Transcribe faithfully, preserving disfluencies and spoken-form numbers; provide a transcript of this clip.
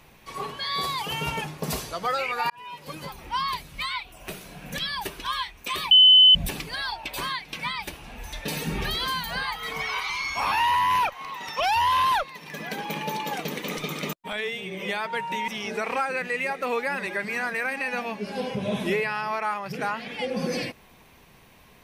भाई यहाँ पे टीवी जर्रा अगर ले लिया तो हो गया, नहीं कमीना ले रहा ही नहीं। देखो ये यहाँ हो रहा मसला।